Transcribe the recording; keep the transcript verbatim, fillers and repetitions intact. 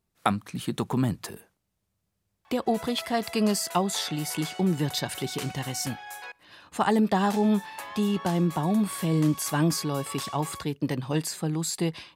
amtliche Dokumente. Der Obrigkeit ging es ausschließlich um wirtschaftliche Interessen. Vor allem darum, die beim Baumfällen zwangsläufig auftretenden Holzverluste